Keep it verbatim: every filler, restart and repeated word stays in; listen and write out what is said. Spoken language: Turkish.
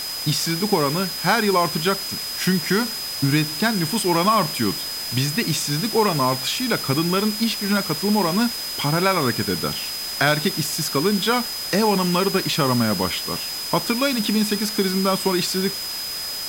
işsizlik oranı her yıl artacaktı. Çünkü üretken nüfus oranı artıyordu. Bizde işsizlik oranı artışıyla kadınların iş gücüne katılma oranı paralel hareket eder. Erkek işsiz kalınca ev hanımları da iş aramaya başlar. Hatırlayın iki bin sekiz krizinden sonra işsizlik